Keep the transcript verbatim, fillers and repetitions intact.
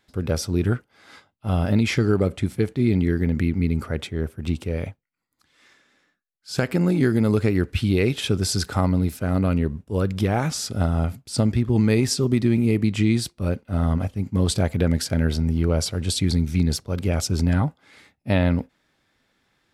per deciliter. Uh, any sugar above two fifty, and you're going to be meeting criteria for D K A. Secondly, you're going to look at your pH. So this is commonly found on your blood gas. Uh, some people may still be doing E A B Gs, but um, I think most academic centers in the U S are just using venous blood gases now. And